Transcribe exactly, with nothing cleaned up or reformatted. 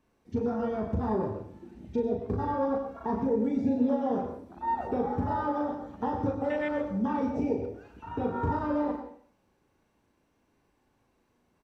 to the higher power, to the power of the risen Lord, the power of the Almighty, the power